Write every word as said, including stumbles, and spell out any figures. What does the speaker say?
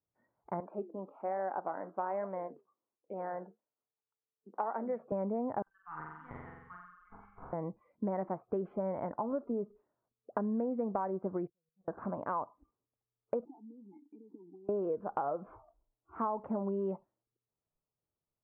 and taking care of our environment and our understanding of and manifestation and all of these amazing bodies of research that are coming out. It's a movement. It is a wave of how can we